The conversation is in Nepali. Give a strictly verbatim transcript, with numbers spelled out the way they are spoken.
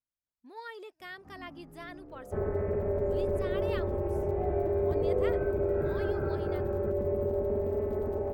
म अहिले कामका लागि जानुपर्छ! भोलि चाँडै आउनुहोस्, अन्यथा म यो महिना